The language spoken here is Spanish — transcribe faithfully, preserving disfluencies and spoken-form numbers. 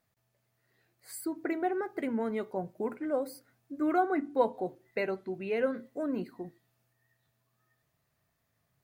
Su primer matrimonio con Kurt Loose duró muy poco, pero tuvieron un hijo.